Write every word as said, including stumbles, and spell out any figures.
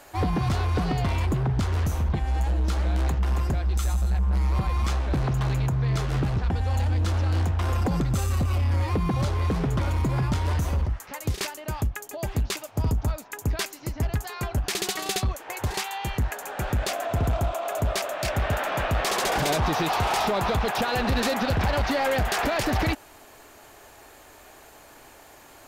Curtis is shrugged off a challenge and is into the penalty area. Curtis, can he